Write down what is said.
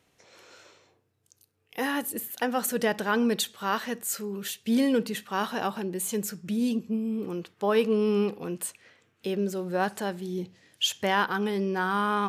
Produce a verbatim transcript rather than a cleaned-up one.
Ja, es ist einfach so der Drang, mit Sprache zu spielen und die Sprache auch ein bisschen zu biegen und beugen und eben so Wörter wie Sperrangeln nah